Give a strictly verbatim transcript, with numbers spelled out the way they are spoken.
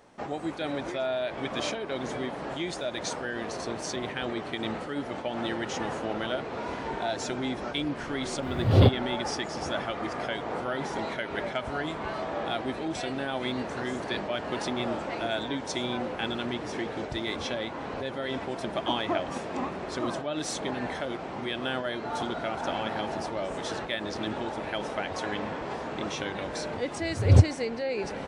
What we've done with uh, with the show dog is we've used that experience to see how we can improve upon the original formula. Uh, so we've increased some of the key omega sixes that help with coat growth and coat recovery. Uh, we've also now improved it by putting in uh, lutein and an omega three called D H A. They're very important for eye health. So as well as skin and coat, we are now able to look after eye health as well, which is, again is an important health factor in, in show dogs. It is, it is indeed.